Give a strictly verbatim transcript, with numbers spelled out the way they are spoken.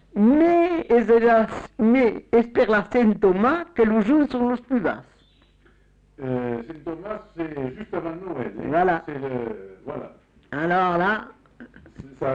Me, es de me espera Saint Thomas que los jours sont los plus vastes. Euh, Saint Thomas, c'est juste avant Noël. Voilà. Le, voilà. Alors là...